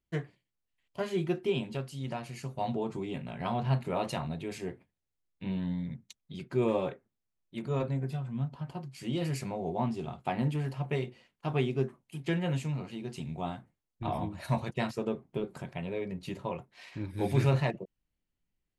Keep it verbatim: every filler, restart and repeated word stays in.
它是一个电影叫《记忆大师》，是黄渤主演的。然后它主要讲的就是，嗯，一个一个那个叫什么，他他的职业是什么我忘记了，反正就是他被他被一个就真正的凶手是一个警官啊。嗯哼，我这样说都都可感觉都有点剧透了，我不说嗯哼，太多。